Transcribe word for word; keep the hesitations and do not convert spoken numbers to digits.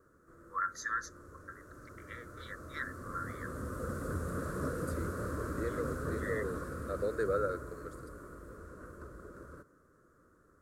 por acciones o comportamientos que ella tiene todavía. Sí, dilo, dilo, ¿a dónde va la conversación?